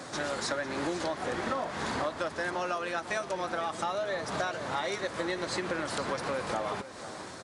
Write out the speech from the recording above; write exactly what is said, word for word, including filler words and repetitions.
sobre ningún concepto. Nosotros tenemos la obligación como trabajadores de estar ahí defendiendo siempre nuestro puesto de trabajo.